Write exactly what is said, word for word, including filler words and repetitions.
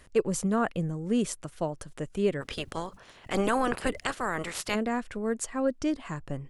It was not in the least the fault of the theater people, and no one could ever understand afterwards how it did happen.